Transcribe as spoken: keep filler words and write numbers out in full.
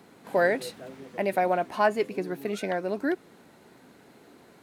record, and if I want to pause it because we're finishing our little group,